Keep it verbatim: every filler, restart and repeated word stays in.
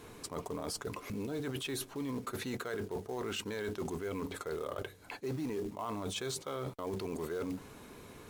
să mă cunoască. Noi de obicei spunem că fiecare popor își merită guvernul pe care îl are. Ei bine, anul acesta a avut un guvern